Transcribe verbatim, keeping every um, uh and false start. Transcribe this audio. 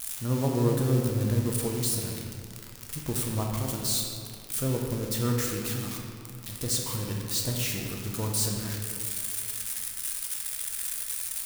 No longer ago than the day before yesterday, people from my province fell upon the territory Kana and desecrated the statue of the god Sennav.